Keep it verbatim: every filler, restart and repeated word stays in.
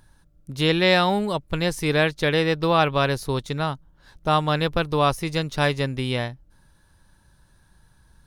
जेल्लै अऊं अपने सिरै'र चढ़े दे दोआर बारै सोचनां तां मनै पर दुआसी जन छाई जंदी ऐ।